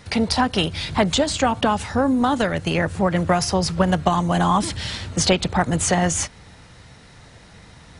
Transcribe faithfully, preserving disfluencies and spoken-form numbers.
Kentucky had just dropped off her mother at the airport in Brussels when the bomb went off. The State Department says